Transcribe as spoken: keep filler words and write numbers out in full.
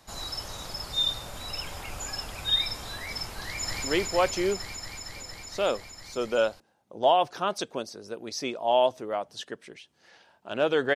Reap what you sow. So the law of consequences that we see all throughout the Scriptures. Another great